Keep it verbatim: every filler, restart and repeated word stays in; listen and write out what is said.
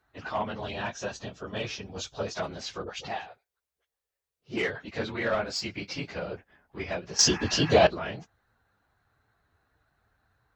and commonly accessed information was placed on this first tab. Here, because we are on a C P T code, we have the C P T guidelines,